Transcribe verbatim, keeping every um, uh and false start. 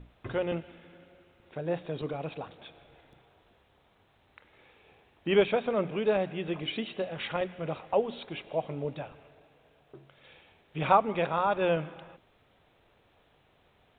können, verlässt er sogar das Land. Liebe Schwestern und Brüder, diese Geschichte erscheint mir doch ausgesprochen modern. Wir haben gerade